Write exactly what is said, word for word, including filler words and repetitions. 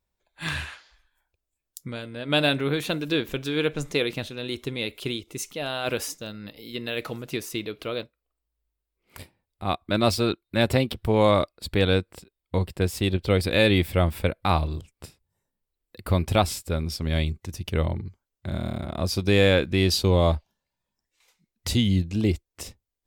Men, men Andrew, hur kände du? För du representerar kanske den lite mer kritiska rösten när det kommer till just sidouppdragen. Ja, men alltså när jag tänker på spelet och dess sidouppdrag så är det ju framför allt kontrasten som jag inte tycker om. Uh, alltså det, det är så tydligt